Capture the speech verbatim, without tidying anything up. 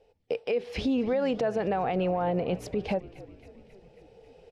If he really doesn't know anyone, it's because